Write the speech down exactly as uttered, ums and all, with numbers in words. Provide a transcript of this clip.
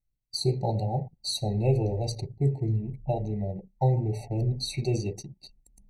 Cependant, son œuvre reste peu connue hors du monde anglophone sud-asiatique.